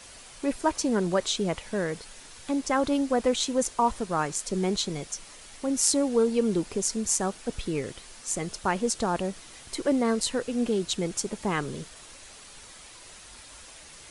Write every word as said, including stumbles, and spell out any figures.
reflecting on what she had heard, and doubting whether she was authorized to mention it, when Sir William Lucas himself appeared, sent by his daughter, to announce her engagement to the family.